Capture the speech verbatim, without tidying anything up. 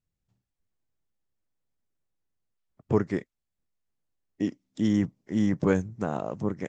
Porque, y, y, y pues nada, porque